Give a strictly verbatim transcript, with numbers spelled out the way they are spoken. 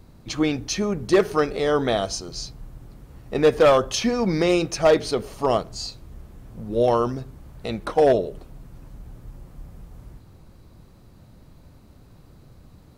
between two different air masses, and that there are two main types of fronts, warm and cold.